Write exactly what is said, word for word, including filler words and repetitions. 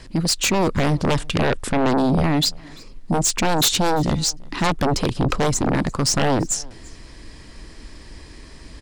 It was true I had left Europe for many years, and strange changes had been taking place in medical science.